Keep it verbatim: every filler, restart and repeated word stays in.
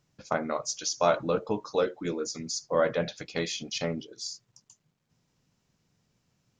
identify knots despite local colloquialisms or identification changes.